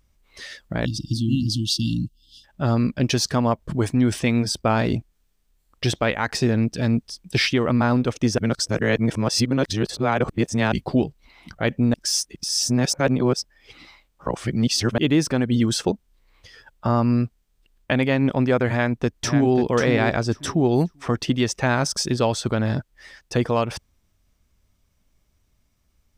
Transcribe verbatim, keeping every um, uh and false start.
right? As, as, you, as you're saying, um, and just come up with new things by just by accident, and the sheer amount of design that are from us, even it's cool, right? Next, it is going to be useful. Um, and again, on the other hand, the tool or A I as a tool for tedious tasks is also going to take a lot of